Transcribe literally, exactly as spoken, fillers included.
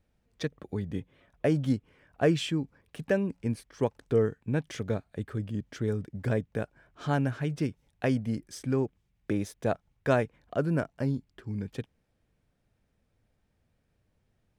ꯆꯠꯄ ꯑꯣꯏꯗꯦ ꯑꯩꯒꯤ ꯑꯩꯁꯨ ꯈꯤꯇꯪ ꯏꯟꯁꯇ꯭ꯔꯛꯇꯔ ꯅꯠꯇ꯭ꯔꯒ ꯑꯩꯈꯣꯏꯒꯤ ꯇ꯭ꯔꯦꯜ ꯒꯥꯏꯗꯇ ꯍꯥꯟꯅ ꯍꯥꯏꯖꯩ ꯑꯩꯗꯤ ꯁ꯭ꯂꯣ ꯄꯦꯁꯇ ꯀꯥꯏ ꯑꯗꯨꯅ ꯑꯩ ꯊꯨꯅ ꯆꯠ